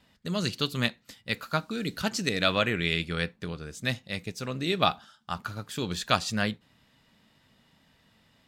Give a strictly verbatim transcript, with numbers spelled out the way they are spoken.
で、まず一つ目、え価格より価値で選ばれる営業へってことですね。え結論で言えば、あ価格勝負しかしない。